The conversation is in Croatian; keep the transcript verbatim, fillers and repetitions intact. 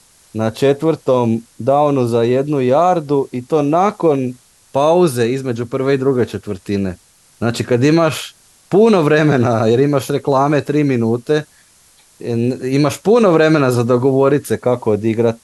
na četvrtom downu za jednu jardu i to nakon pauze između prve i druge četvrtine. Znači kad imaš puno vremena, jer imaš reklame tri minute, imaš puno vremena za dogovorit se kako odigrati